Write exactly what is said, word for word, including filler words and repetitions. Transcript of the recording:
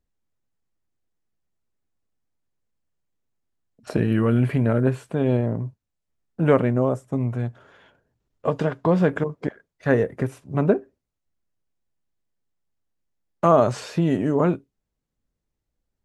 Sí, igual el final este lo arruinó bastante. Otra cosa creo que... que, hay- que es- ¿Mande? Ah, sí, igual.